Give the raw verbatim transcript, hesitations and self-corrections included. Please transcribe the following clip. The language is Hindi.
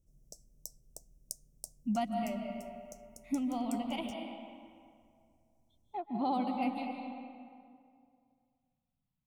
बच गए, वो उड़ गए, वो उड़ गए।